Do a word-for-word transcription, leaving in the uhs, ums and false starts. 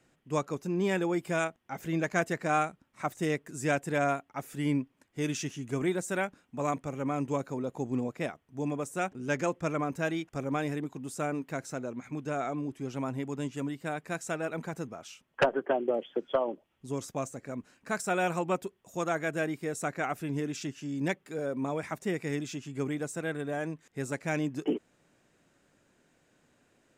دواکەوتن نییە لەوەی کە ئەفرین لە کاتێکە هەفتەیەک زیاترە ئەفرین هێرشێکی گەورەی لەسرە بەڵام پەرلەمان دواکەوت لە کۆبوونەوەکەیە بۆ مەبەستە لەگەڵ پەرلەمانتاری پەرلەمانی هەرێمی کوردستان کاک سالار محموودە ئەم و توێژەمان هەیە بۆ دەنگی ئەمریکا. کاک سالار ئەم کاتت باش. کاتتان باش. سەرچاوم. زۆر سپاس دەکەم. کاک سالار هەڵبەت خۆت ئاگاداری کە ئێستا ئەفرین هێرشێکی نەک ماوەی هەفتەیەکە هێرشێکی گەورەی لەسرە لەلایەن هێزەکانی